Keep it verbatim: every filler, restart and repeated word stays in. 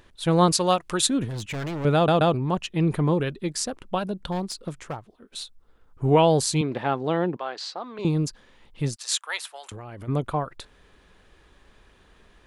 Sir Launcelot pursued his journey without much incommoded except by the taunts of travellers, who all seemed to have learned by some means his disgraceful drive in the cart.